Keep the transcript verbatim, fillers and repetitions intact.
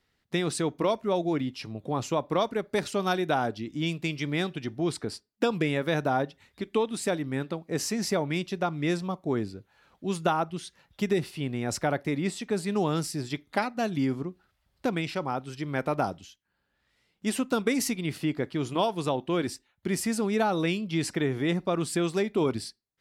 tem o seu próprio algoritmo com a sua própria personalidade e entendimento de buscas, também é verdade que todos se alimentam essencialmente da mesma coisa: os dados que definem as características e nuances de cada livro, também chamados de metadados. Isso também significa que os novos autores precisam ir além de escrever para os seus leitores.